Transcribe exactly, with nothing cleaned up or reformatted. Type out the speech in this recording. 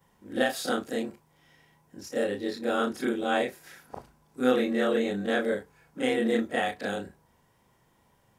left something instead of just gone through life willy-nilly and never made an impact on